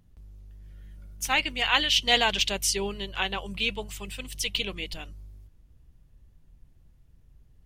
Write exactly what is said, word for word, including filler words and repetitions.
Zeige mir alle Schnellladestationen in einer Umgebung von fünfzig Kilometern.